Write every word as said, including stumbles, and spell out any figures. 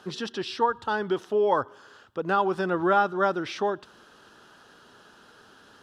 It's just a short time before, but now within a rather, rather short